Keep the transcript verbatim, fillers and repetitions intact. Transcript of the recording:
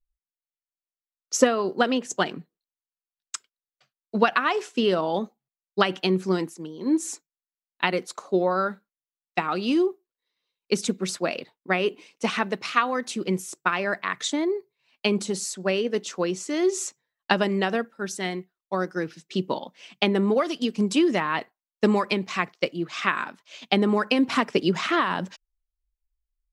So let me explain. What I feel like influence means at its core value is to persuade, right? To have the power to inspire action and to sway the choices of another person or a group of people. And the more that you can do that, the more impact that you have. And the more impact that you have,